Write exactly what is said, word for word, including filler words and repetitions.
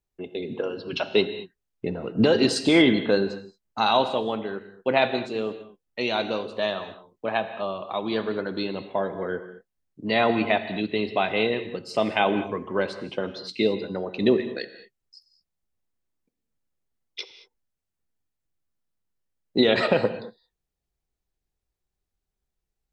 anything it does, which I think, you know, it's scary because I also wonder what happens if A I goes down. What hap- uh, are we ever going to be in a part where now we have to do things by hand, but somehow we've regressed in terms of skills and no one can do anything? Yeah.